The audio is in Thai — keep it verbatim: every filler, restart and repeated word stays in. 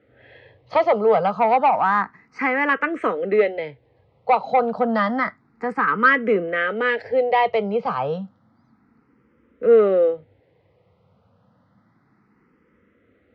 เขาสำรวจแล้วเขาก็บอกว่าใช้เวลาตั้งสองเดือนเนี่ยกว่าคนคนนั้นน่ะจะสามารถดื่มน้ำมากขึ้นได้เป็นนิสัยเออ